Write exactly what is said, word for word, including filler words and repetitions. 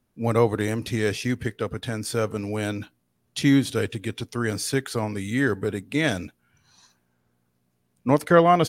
went over to M T S U, picked up a ten seven win Tuesday to get to three and six on the year. But again, North Carolina